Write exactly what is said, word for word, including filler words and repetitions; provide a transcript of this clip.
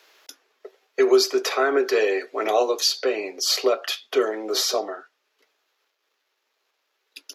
It was the time of day when all of Spain slept during the summer.